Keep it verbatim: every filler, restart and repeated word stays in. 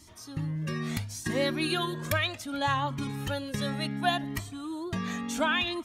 Stereo crying too loud, good friends and regret too. Trying